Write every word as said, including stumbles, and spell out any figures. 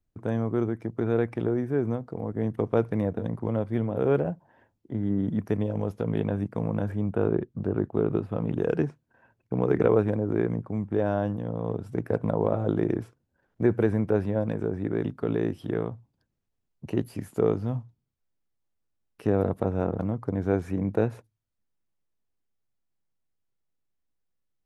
También me acuerdo que pues ahora que lo dices, ¿no? Como que mi papá tenía también como una filmadora y, y teníamos también así como una cinta de, de recuerdos familiares, como de grabaciones de mi cumpleaños, de carnavales, de presentaciones así del colegio. Qué chistoso. ¿Qué habrá pasado, no? Con esas cintas.